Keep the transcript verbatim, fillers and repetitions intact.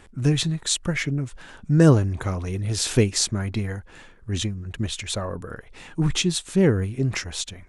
"There's an expression of melancholy in his face, my dear," resumed Mister Sowerberry, "which is very interesting.